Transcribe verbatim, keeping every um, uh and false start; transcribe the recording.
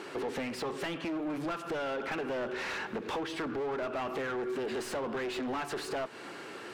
Thing. So thank you. We've left the kind of the, the poster board up out there with the, the celebration, lots of stuff.